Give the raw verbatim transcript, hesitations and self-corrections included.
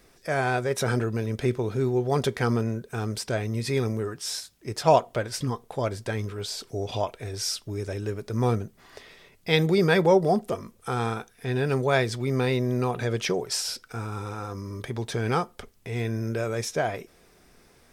Uh, that's one hundred million people who will want to come and um, stay in New Zealand where it's it's hot, but it's not quite as dangerous or hot as where they live at the moment. And we may well want them. Uh, and in ways, we may not have a choice. Um, people turn up and uh, they stay.